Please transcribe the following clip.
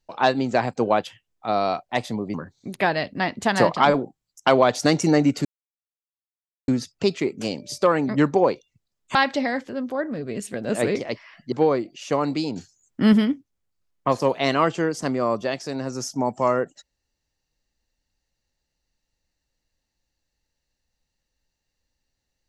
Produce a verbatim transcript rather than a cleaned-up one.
that means I have to watch uh action movie. Got it. Nine, ten so out of ten. I I watched nineteen ninety-two's Patriot Games, starring mm-hmm. your boy. Five to Harrison Ford movies for this I, week. I, your boy Sean Bean. Mm-hmm. Also, Ann Archer, Samuel L. Jackson has a small part.